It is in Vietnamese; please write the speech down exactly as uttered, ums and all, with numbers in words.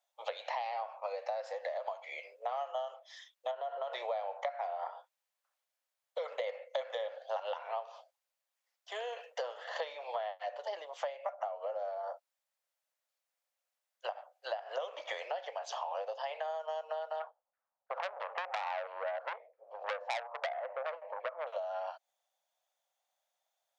vị tha không, mà người ta sẽ để mọi chuyện nó nó nó nó, nó đi qua một cách là êm đẹp, êm đềm, lặng lặng không? Chứ từ khi mà tôi thấy Liêm Phay bắt đầu gọi là làm làm lớn cái chuyện đó trên mạng xã hội, tôi thấy nó nó nó nó tôi thấy những cái bài viết về sau của bạn, tôi thấy cũng giống như là